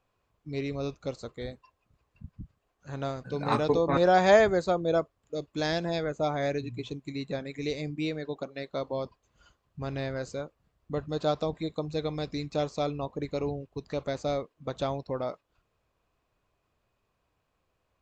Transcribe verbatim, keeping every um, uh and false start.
मेरी मदद कर सके, है ना। तो मेरा आपको तो कौन मेरा है वैसा, मेरा प्लान है वैसा हायर एजुकेशन के लिए जाने के लिए, एमबीए मेरे को करने का बहुत मन है वैसा। बट मैं चाहता हूँ कि कम से कम मैं तीन चार साल नौकरी करूँ, खुद का पैसा बचाऊँ थोड़ा।